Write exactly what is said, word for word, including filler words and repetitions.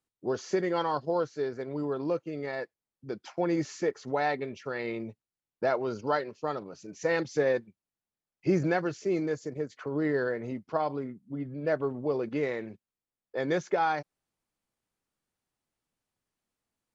were sitting on our horses and we were looking at the twenty-six wagon train that was right in front of us. And Sam said he's never seen this in his career, and he probably, we never will again. And this guy